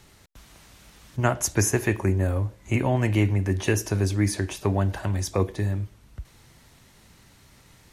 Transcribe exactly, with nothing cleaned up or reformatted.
Not specifically, no. He only gave me the gist of his research the one time I spoke to him.